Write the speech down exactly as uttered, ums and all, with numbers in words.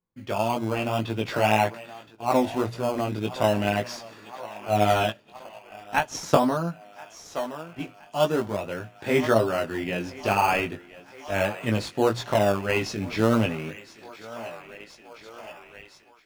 dog ran onto the track, bottles were thrown onto the tarmacs. Uh, that summer, the other brother, Pedro Rodriguez, died uh, in a sports car race in Germany.